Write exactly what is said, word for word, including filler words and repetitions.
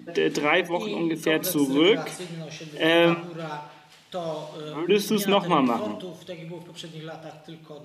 drei Wochen ungefähr zurück. Ähm, würdest du es nochmal machen?